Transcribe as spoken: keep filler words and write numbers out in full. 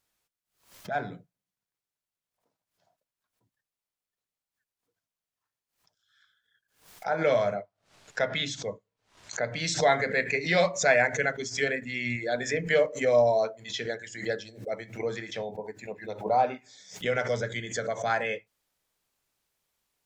Bello. Allora, capisco, capisco anche perché io, sai, è anche una questione di, ad esempio, io mi dicevi anche sui viaggi avventurosi, diciamo un pochettino più naturali, io è una cosa che ho iniziato a fare